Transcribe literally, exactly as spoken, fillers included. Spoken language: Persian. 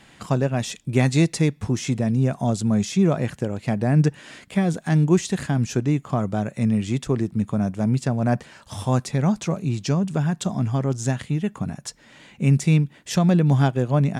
خالقش گجت پوشیدنی آزمایشی را اختراع کردند که از انگشت خم شده کاربر انرژی تولید می کند و می تواند خاطرات را ایجاد و حتی آنها را ذخیره کند. این تیم شامل محققانی